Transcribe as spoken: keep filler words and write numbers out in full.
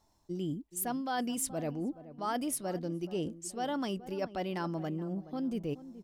ಲಿ ಸಂವಾದಿ ಸ್ವರವು ವಾದಿ ಸ್ವರದೊಂದಿಗೆ ಸ್ವರಮೈತ್ರಿಯ ಪರಿಣಾಮವನ್ನು ಹೊಂದಿದೆ.